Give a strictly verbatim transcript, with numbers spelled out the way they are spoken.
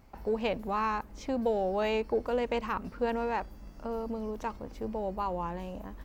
กูเห็นว่าชื่อโบเว้ยกูก็เลยไปถามเพื่อนว่าแบบเออมึงรู้จักคนชื่อโบเปล่าวะอะไรเงี้ย